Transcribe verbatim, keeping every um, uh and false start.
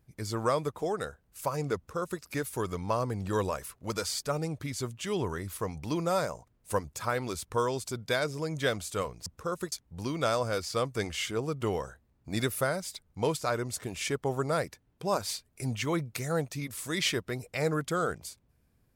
is around the corner. Find the perfect gift for the mom in your life with a stunning piece of jewelry from Blue Nile. From timeless pearls to dazzling gemstones, perfect Blue Nile has something she'll adore. Need it fast? Most items can ship overnight. Plus, enjoy guaranteed free shipping and returns.